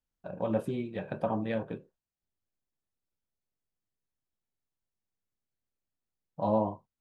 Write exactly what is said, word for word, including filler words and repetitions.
ولا في حته رمليه وكده؟ اه.